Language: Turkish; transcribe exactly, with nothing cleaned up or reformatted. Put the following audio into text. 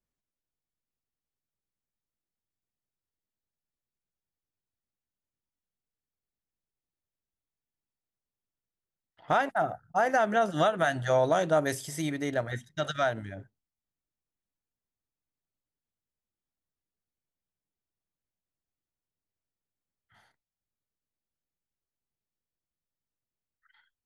Hala, hala biraz var bence o olay da, eskisi gibi değil ama eski tadı vermiyor.